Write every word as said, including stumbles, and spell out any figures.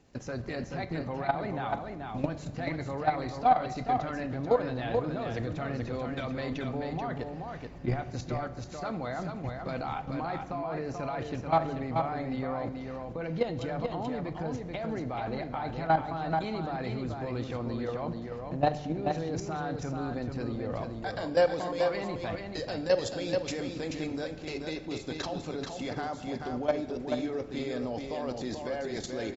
It's a, a technical rally now. Once the technical rally starts, it can turn into more than that. Who knows? It could turn into a, a major bull market. You have to start somewhere. But I, my thought is that I should probably be buying the euro. But again, Jeff, only because everybody, I cannot find anybody who's bullish on the euro, and that's usually a sign to move into the euro. And that was me. Anything. And that was me, Jim, thinking that it, it was the confidence you have with the way that the European authorities variously